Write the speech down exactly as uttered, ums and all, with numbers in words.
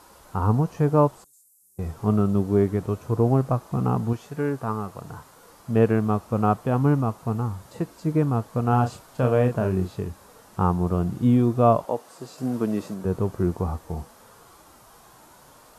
아무 죄가 없으시기에 어느 누구에게도 조롱을 받거나 무시를 당하거나 매를 맞거나 뺨을 맞거나 채찍에 맞거나 십자가에 달리실 아무런 이유가 없으신 분이신데도 불구하고